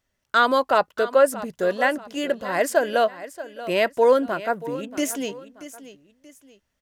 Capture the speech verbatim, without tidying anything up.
आंबो कापतकच भितरल्यान कीड भायर सरलो तें पळोवन म्हाका वीट दिसली.